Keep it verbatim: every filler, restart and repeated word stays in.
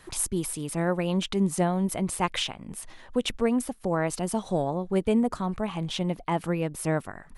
Species are arranged in zones and sections, which brings the forest as a whole within the comprehension of every observer.